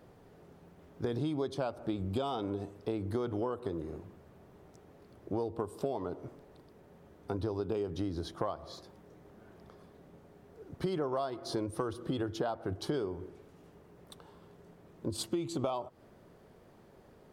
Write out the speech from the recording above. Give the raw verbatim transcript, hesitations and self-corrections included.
that he which hath begun a good work in you will perform it until the day of Jesus Christ. Peter writes in First Peter chapter two and speaks about